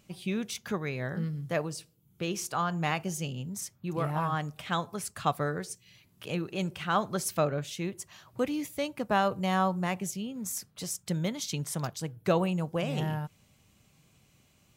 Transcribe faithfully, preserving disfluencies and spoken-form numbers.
a huge career mm. that was based on magazines. You were yeah. on countless covers, in countless photo shoots. What do you think about now magazines just diminishing so much, like going away? Yeah.